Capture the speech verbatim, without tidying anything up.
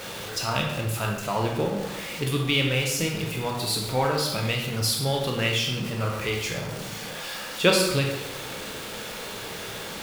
time and find it valuable. It would be amazing if you want to support us by making a small donation in our Patreon. Just click